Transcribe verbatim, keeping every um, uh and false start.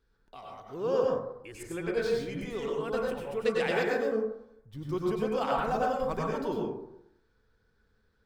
এসকেলেটরের সিঁড়ি দিয়ে ওরকম একটা চটচটে জায়গা কেন? জুতোর জন্য তো আঠা লাগানো ফাঁদে দেবো তো।